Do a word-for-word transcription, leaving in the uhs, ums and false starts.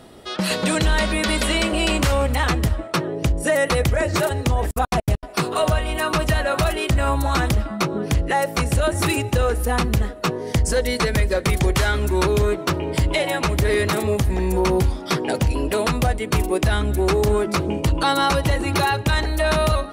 Tonight we be singing on and celebration more fire. Oh, wali na mujalo, wali no one. Life is so sweet, oh sana. So D J make the people thank God. Any muto you no mufumbo. No kingdom but the people thank God. Come out with the zika kando.